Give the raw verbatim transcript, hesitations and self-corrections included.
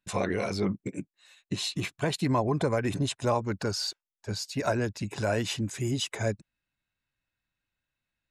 Frage. Also ich, ich breche die mal runter, weil ich nicht glaube, dass, dass die alle die gleichen Fähigkeiten